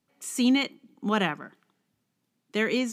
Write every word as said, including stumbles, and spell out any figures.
seen it, whatever. There is